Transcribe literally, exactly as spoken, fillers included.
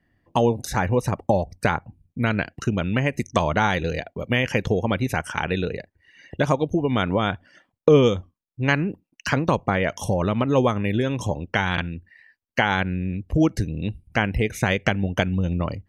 เอาสายโทรศัพท์ออกจากนั่นอ่ะคือเหมือนไม่ให้ติดต่อได้เลยอ่ะแบบไม่ให้ใครโทรเข้ามาที่สาขาได้เลยอ่ะแล้วเขาก็พูดประมาณว่าเอองั้นครั้งต่อไปอ่ะขอระมัดระวังในเรื่องของการการพูดถึงการเทคไซส์การมงการเมืองหน่อย